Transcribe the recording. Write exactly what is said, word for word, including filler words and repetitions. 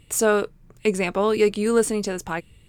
So, example, like you listening to this podcast,